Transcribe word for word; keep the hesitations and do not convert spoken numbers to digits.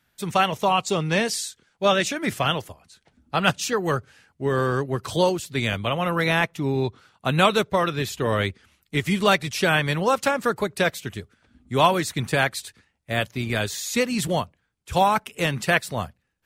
Some final thoughts on this? Well, they shouldn't be final thoughts. I'm not sure we're we're we're close to the end, but I want to react to another part of this story. If you'd like to chime in, we'll have time for a quick text or two. You always can text at the uh, Cities One talk and text line.